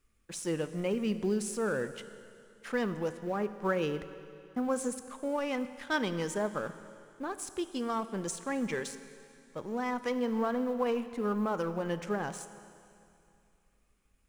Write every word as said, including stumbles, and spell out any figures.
suit of navy blue serge, trimmed with white braid, and was as coy and cunning as ever, not speaking often to strangers, but laughing and running away to her mother when addressed.